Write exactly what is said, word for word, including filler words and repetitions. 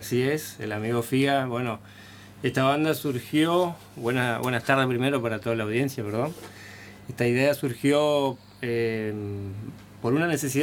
Así es, el amigo Figa. Bueno, esta banda surgió, buena, buenas tardes primero para toda la audiencia, perdón. Esta idea surgió eh, por una necesidad